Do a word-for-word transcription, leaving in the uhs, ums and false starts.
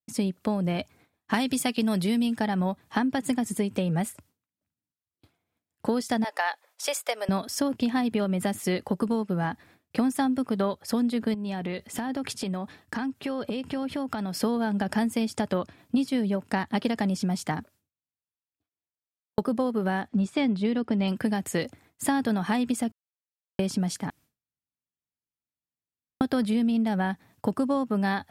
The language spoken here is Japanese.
一方で、配備先の住民からも反発が続いています。こうした中、システムの早期配備を目指す国防部は、キョンサンブクドソンジュ郡にあるサード基地の環境影響評価の草案が完成したとにじゅうよっか明らかにしました。国防部はにせんじゅうろくねんくがつ、サードの配備先を決定しました。地元住民らは国防部が